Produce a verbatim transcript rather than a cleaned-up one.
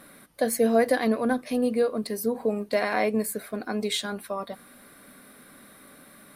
dass wir heute eine unabhängige Untersuchung der Ereignisse von Andischan fordern.